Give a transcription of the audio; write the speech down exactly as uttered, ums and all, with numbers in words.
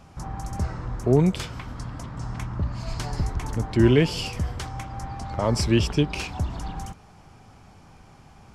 Und natürlich, ganz wichtig,